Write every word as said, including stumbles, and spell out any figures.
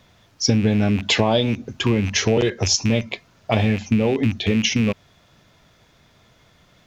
then when I'm trying to enjoy a snack, I have no intention of